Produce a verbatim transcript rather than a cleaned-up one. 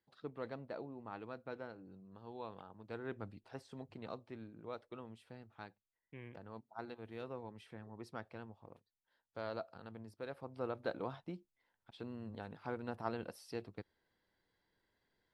خبرة جامدة قوي ومعلومات، بدل ما هو مع مدرب ما بيتحسه ممكن يقضي الوقت كله مش فاهم حاجة. امم. يعني هو بيتعلم الرياضة وهو مش فاهم، هو بيسمع الكلام وخلاص. فلا، أنا بالنسبة لي أفضل أبدأ لوحدي، عشان يعني حابب إن أنا أتعلم الأساسيات وكده.